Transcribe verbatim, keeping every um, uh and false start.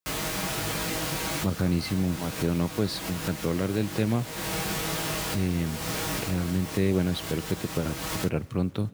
Bacanísimo, Mateo, no, pues me encantó hablar del tema. eh, Realmente, bueno, espero que te puedas recuperar pronto.